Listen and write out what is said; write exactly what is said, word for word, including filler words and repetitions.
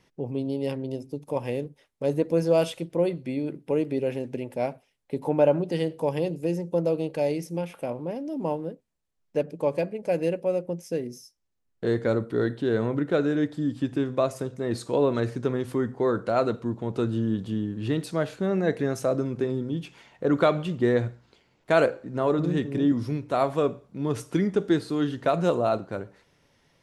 os meninos e as meninas tudo correndo, mas depois eu acho que proibiu, proibiram a gente brincar, porque como era muita gente correndo, de vez em quando alguém caía e se machucava, mas é normal, né? Dep- Qualquer brincadeira pode acontecer isso. É, cara, o pior que é. Uma brincadeira que, que teve bastante na escola, mas que também foi cortada por conta de, de gente se machucando, né? A criançada não tem limite, era o cabo de guerra. Cara, na hora do Uhum. recreio, juntava umas trinta pessoas de cada lado, cara.